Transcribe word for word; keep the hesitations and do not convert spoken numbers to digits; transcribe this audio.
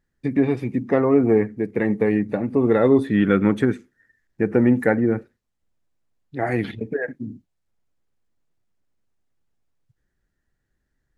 Sí, empieza a sentir calores de, de treinta y tantos grados y las noches ya también cálidas. Ay, fíjate,